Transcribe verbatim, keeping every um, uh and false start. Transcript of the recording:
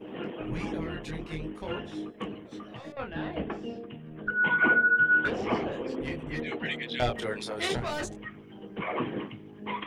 We are drinking Kolsch. Oh, nice. This is it. You, you do a pretty good job, Jordan. So I was trying to...